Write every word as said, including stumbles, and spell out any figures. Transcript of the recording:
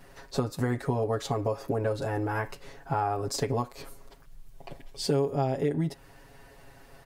So it's very cool. It works on both Windows and Mac. Uh, let's take a look. So uh, it re